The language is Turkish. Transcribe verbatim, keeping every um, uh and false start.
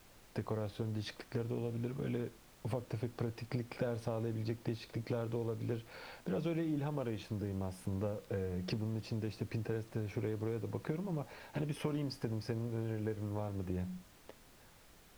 dekorasyon değişiklikleri de olabilir. Böyle ufak tefek pratiklikler sağlayabilecek değişiklikler de olabilir. Biraz öyle ilham arayışındayım aslında ee, ki bunun için de işte Pinterest'te şuraya buraya da bakıyorum ama hani bir sorayım istedim senin önerilerin var mı diye.